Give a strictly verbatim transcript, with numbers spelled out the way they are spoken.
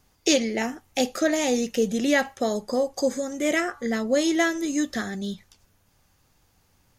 Ella è colei che di lì a poco cofonderà la Weyland-Yutani.